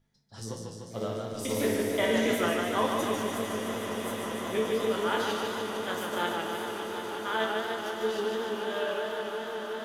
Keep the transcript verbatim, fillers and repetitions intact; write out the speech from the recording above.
Ach so, oder so. Ich finde ehrlich gesagt auch wirklich überrascht, dass da